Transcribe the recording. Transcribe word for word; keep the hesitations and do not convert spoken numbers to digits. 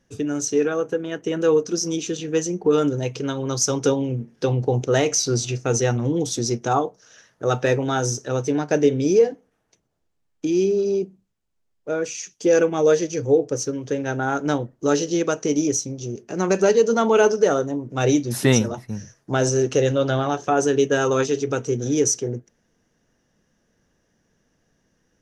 financeiro, ela também atende a outros nichos de vez em quando, né, que não, não são tão, tão complexos de fazer anúncios e tal. Ela pega umas, ela tem uma academia e acho que era uma loja de roupa, se eu não estou enganado. Não, loja de bateria, assim, de... Na verdade é do namorado dela, né, marido, enfim, sim, sei lá. Sim. Mas, querendo ou não, ela faz ali da loja de baterias, que ele